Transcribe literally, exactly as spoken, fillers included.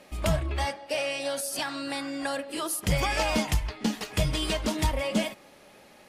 Importa que yo sea menor que usted.